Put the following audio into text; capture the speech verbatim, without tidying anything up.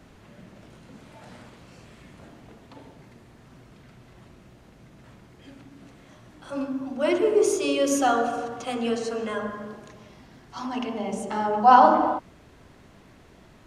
Um, where do you see yourself ten years from now? Oh my goodness. Um, well,